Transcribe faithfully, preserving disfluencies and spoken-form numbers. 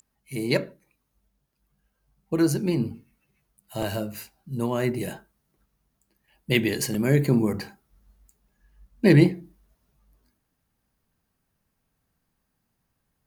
Yep. What does it mean? I have no idea. Maybe it's an American word. Maybe.